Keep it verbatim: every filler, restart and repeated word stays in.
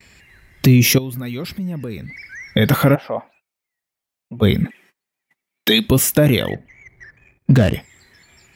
Ты еще узнаешь меня, Бэйн? Это хорошо. Бэйн. Ты постарел. Гарри.